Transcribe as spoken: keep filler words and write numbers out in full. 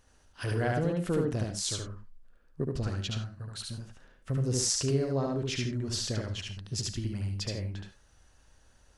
"I rather inferred that, sir," replied John Rokesmith, "from the scale on which your new establishment is to be maintained."